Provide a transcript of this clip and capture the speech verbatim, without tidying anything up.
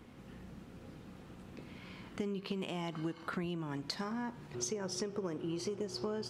Then you can add whipped cream on top. See how simple and easy this was?